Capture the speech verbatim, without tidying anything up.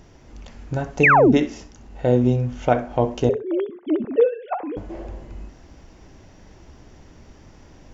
Nothing beats having Fried Hokkien